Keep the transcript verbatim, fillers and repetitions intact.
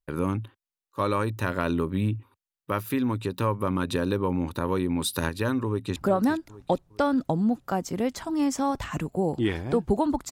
گردان، کالاهای تقلبی و فیلم و کتاب و مجله با محتوای مستهجن رو به کشور. 그러면 어떤 업무까지를 청해서 다루고 예. 또 보건복지